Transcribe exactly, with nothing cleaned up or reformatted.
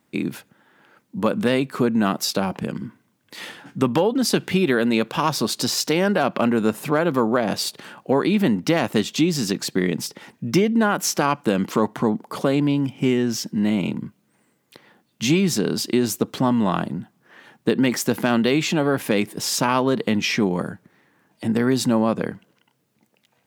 but they could not stop him. The boldness of Peter and the apostles to stand up under the threat of arrest or even death, as Jesus experienced, did not stop them from proclaiming his name. Jesus is the plumb line that makes the foundation of our faith solid and sure, and there is no other.